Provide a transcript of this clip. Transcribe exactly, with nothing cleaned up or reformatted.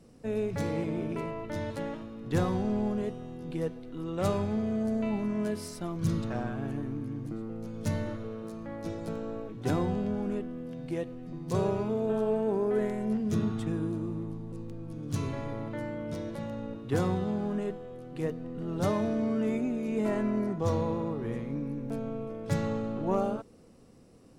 Hey, don't it get lonely sometimes? Don't it get boring too? Don't it get lonely and boring? What?